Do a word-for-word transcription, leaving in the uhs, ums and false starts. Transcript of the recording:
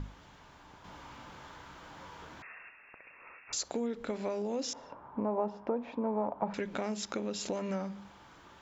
сколько волос на восточного африканского слона